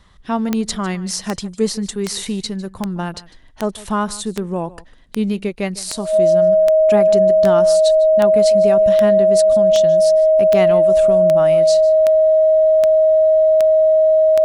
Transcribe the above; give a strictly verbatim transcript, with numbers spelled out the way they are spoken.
How many times had he risen to his feet in the combat, held fast to the rock, leaning against sophism, dragged in the dust, now getting the upper hand of his conscience, again overthrown by it.